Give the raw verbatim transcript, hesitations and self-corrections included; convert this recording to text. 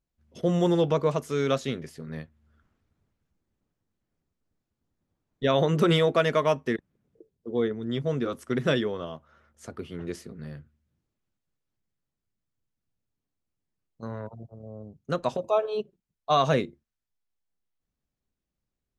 本物の爆発らしいんですよね。いや、本当にお金かかってる。すごい、もう日本では作れないような作品ですよね。うん。なんか他に、あ、はい。